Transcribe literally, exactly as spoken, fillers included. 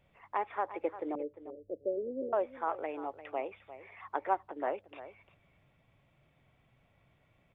I've had to get the noise, the noise hotline up twice. I got them out.